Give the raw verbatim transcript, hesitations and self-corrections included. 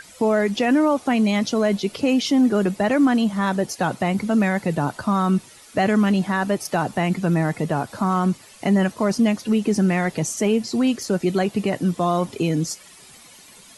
For general financial education, go to better money habits dot bank of america dot com, better money habits dot bank of america dot com. And then, of course, next week is America Saves Week. So if you'd like to get involved in